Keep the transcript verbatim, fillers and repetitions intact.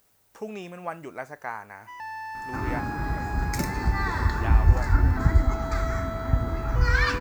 พรุ่งนี้มันวันหยุดราชการนะรู้หรือยังยาวด้วย